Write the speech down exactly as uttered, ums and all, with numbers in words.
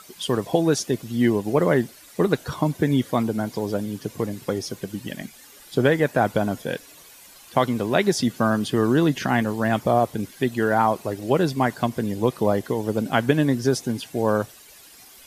sort of holistic view of what do I, what are the company fundamentals I need to put in place at the beginning. So they get that benefit. Talking to legacy firms who are really trying to ramp up and figure out, like, what does my company look like over the, I've been in existence for